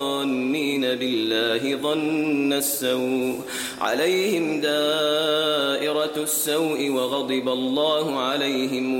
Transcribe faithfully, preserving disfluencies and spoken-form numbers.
ظانين بالله ظن السوء عليهم دائرة السوء وغضب الله عليهم